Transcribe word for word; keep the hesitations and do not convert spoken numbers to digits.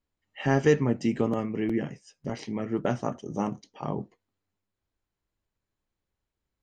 Hefyd mae digon o amrywiaeth, felly mae rhywbeth at ddant pawb.